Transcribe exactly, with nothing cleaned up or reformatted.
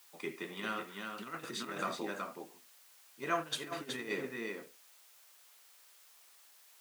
que tenía, tenía no necesidad tampoco. tampoco. Era una especie de, de